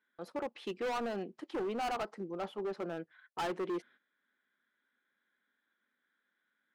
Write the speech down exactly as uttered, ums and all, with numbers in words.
서로 비교하는 특히 우리나라 같은 문화 속에서는 아이들이